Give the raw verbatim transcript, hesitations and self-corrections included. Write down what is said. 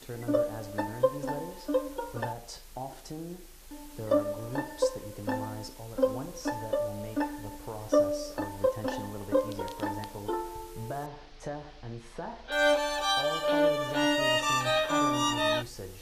to remember as we learn these letters, that often there are groups that you can memorize all at once that will make the process of retention a little bit easier. For example, ba, ta, and tha all follow exactly the same pattern of usage.